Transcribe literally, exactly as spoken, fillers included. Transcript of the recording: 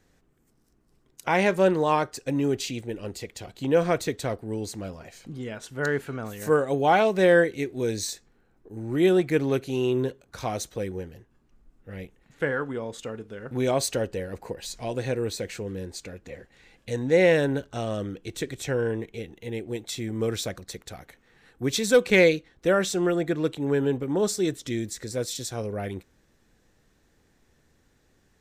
I have unlocked a new achievement on TikTok. You know how TikTok rules my life. Yes, very familiar. For a while there, it was really good-looking cosplay women, right? Fair. We all started there. We all start there, of course. All the heterosexual men start there. And then um, it took a turn, in, and it went to motorcycle TikTok, which is okay. There are some really good-looking women, but mostly it's dudes because that's just how the writing...